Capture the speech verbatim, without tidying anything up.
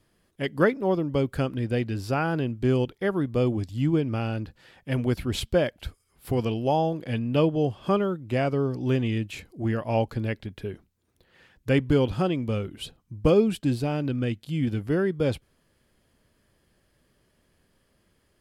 At Great Northern Bow Company, they design and build every bow with you in mind and with respect for the long and noble hunter-gatherer lineage we are all connected to. They build hunting bows, bows designed to make you the very best